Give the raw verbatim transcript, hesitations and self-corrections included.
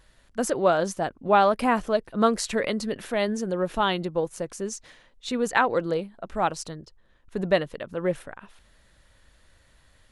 Thus it was that, while a Catholic amongst her intimate friends and the refined of both sexes, she was outwardly a Protestant, for the benefit of the riffraff.